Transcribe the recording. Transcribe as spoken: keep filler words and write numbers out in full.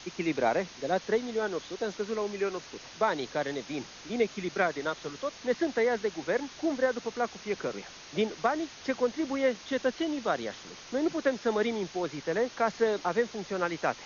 echilibrare, de la trei milioane opt sute am scăzut la un milion opt sute. Banii care ne vin din echilibrat din absolut tot ne sunt tăiați de guvern cum vrea după placul fiecăruia. Din banii ce contribuie cetățenii Variașului. Noi nu putem să mărim impozitele ca să avem funcționalitate.